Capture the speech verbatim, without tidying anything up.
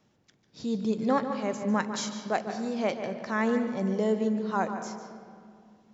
He did not have much, but he had a kind and loving heart.